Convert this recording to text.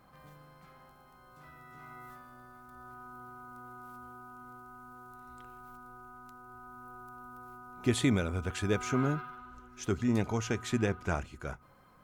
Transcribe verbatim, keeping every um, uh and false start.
Και σήμερα θα ταξιδέψουμε στο χίλια εννιακόσια εξήντα επτά αρχικά.